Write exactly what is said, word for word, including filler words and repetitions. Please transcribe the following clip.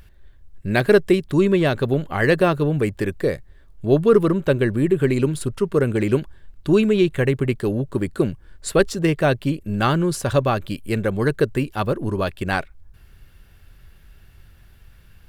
நகரத்தை தூய்மையாகவும், அழகாகவும் வைத்திருக்க ஒவ்வொருவரும் தங்கள் வீடுகளிலும், சுற்றுப்புறங்களிலும் தூய்மையை கடைபிடிக்க ஊக்குவிக்கும் ஸ்வச் தேகா கி நானு ஸஹபாகி என்ற முழக்கத்தை அவர் உருவாக்கினார்.